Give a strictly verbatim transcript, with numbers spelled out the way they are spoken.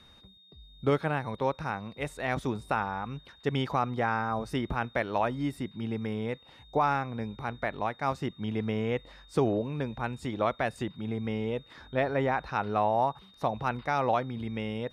โดยขนาดของตัวถัง เอส แอล ศูนย์สาม จะมีความยาว สี่พันแปดร้อยยี่สิบ มิลลิเมตรกว้าง หนึ่งพันแปดร้อยเก้าสิบ มิลลิเมตรสูง หนึ่งพันสี่ร้อยแปดสิบ มิลลิเมตรและระยะฐานล้อ สองพันเก้าร้อย มิลลิเมตร